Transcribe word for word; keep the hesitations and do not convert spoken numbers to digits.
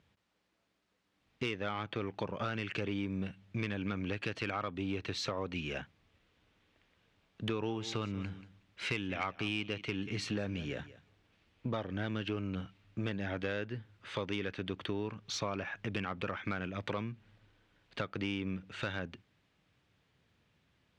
إذاعة القرآن الكريم من المملكة العربية السعودية. دروس في العقيدة الإسلامية. برنامج من إعداد فضيلة الدكتور صالح بن عبد الرحمن الأطرم. تقديم فهد.